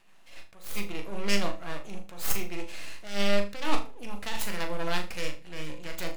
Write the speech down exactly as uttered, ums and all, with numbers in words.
possibili o meno eh, impossibili, eh, però in un carcere lavorano anche le, gli agenti